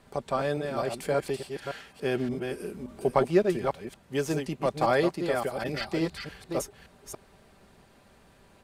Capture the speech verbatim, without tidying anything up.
Parteien leichtfertig ähm, propagiert wird. Wir sind die Partei, die dafür einsteht, dass